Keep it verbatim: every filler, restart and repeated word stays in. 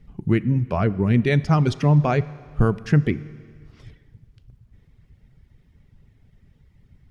Written by Roy and Dan Thomas, drawn by Herb Trimpe.